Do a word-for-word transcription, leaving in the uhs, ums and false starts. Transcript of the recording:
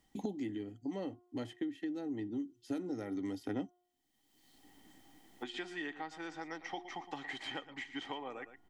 İlk o geliyor ama başka bir şey der miydim? Sen ne derdin mesela? Açıkçası Y K S'de senden çok çok daha kötü yapmış biri olarak